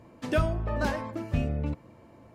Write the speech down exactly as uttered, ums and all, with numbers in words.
Don't like